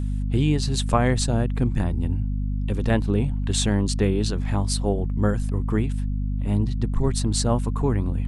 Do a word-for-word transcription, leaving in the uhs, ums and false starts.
He is his fireside companion, evidently discerns days of household mirth or grief, and deports himself accordingly.